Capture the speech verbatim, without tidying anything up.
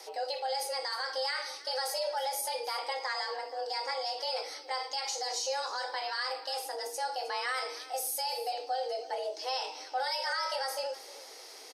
क्योंकि पुलिस ने दावा किया कि वसीम पुलिस से डरकर तालाब में कूद गया था, लेकिन प्रत्यक्षदर्शियों और परिवार के सदस्यों के बयान इससे बिल्कुल विपरीत है। उन्होंने कहा कि वसीम